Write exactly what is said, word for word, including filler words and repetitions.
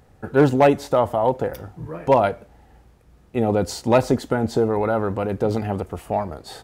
There's light stuff out there, right. but you know that's less expensive or whatever, but it doesn't have the performance.